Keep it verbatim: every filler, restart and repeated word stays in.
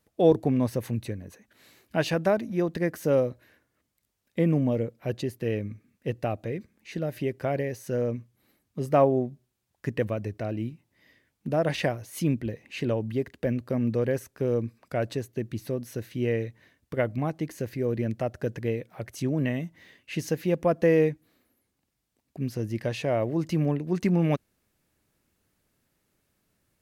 oricum nu o să funcționeze. Așadar, eu trec să enumăr aceste etape și la fiecare să îți dau câteva detalii, dar așa, simple și la obiect, pentru că îmi doresc ca acest episod să fie pragmatic, să fie orientat către acțiune și să fie poate, cum să zic așa, ultimul, ultimul motiv.